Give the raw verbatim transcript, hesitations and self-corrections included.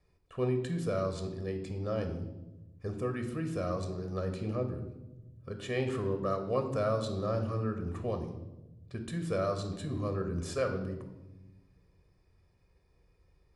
twenty-two thousand in eighteen ninety, and thirty-three thousand in nineteen hundred, a change from about one thousand nine hundred twenty to two thousand two hundred seventy.